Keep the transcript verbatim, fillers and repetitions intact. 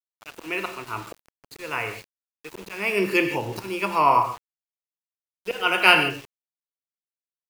แต่คุณไม่ได้ตอบคำถามชื่ออะไรหรือคุณจะให้เงินคืนผมเท่านี้ก็พอเลือกเอาละกัน